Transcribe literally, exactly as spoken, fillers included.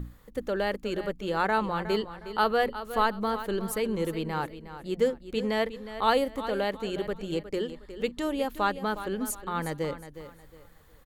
ஆயிரத்து தொள்ளாயிரத்து இருபத்தி ஆறாம் ஆண்டில் அவர் ஃபாத்மா ஃபிலிம்ஸை நிறுவினார், இது பின்னர் ஆயிரத்து தொள்ளாயிரத்து இருபத்தி எட்டில் விக்டோரியா-ஃபாத்மா ஃபிலிம்ஸ் ஆனது.